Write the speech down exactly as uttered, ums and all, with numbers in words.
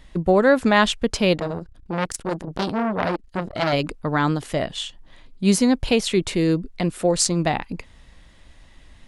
A border of mashed potato mixed with the beaten white of egg around the fish, using a pastry tube and forcing bag.